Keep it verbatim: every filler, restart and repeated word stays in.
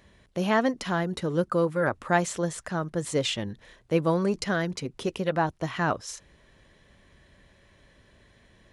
They haven't time to look over a priceless composition. They've only time to kick it about the house.